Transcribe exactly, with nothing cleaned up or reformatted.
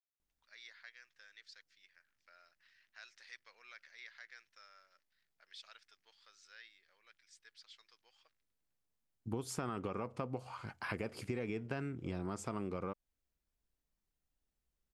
اي حاجة انت نفسك فيها. فهل تحب اقولك اي حاجة انت مش عارف تطبخها ازاي، اقولك الستبس عشان تطبخها؟ بص انا جربت اطبخ حاجات كتيره جدا، يعني مثلا جربت